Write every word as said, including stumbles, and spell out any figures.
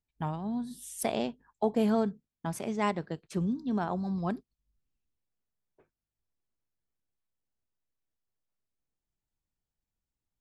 nó sẽ ok hơn, nó sẽ ra được cái trứng nhưng mà ông mong muốn.